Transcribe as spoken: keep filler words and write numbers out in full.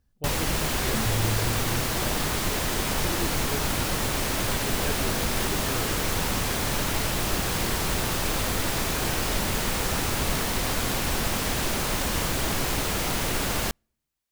What was